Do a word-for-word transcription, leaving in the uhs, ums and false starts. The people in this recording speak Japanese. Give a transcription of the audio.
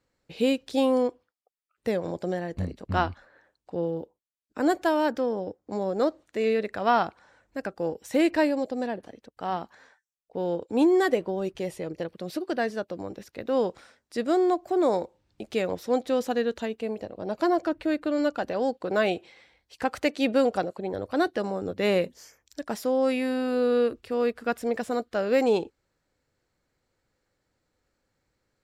平均点を求められたりとか、うんうん、こうあなたはどう思うのっていうよりかはなんかこう正解を求められたりとか、こうみんなで合意形成をみたいなこともすごく大事だと思うんですけど、自分の個の意見を尊重される体験みたいなのがなかなか教育の中で多くない比較的文化の国なのかなって思うので、なんかそういう教育が積み重なった上に